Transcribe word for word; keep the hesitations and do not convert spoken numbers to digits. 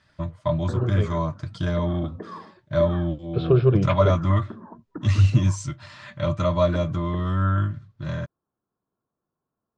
o famoso P J, que é o, é Pessoa o, o jurídica. trabalhador, isso, é o trabalhador